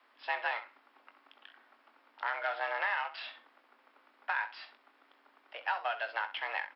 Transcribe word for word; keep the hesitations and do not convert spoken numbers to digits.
Same thing. Arm goes in and out, but the elbow does not turn there.